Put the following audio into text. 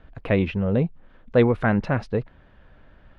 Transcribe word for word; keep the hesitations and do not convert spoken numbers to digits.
occasionally. They were fantastic.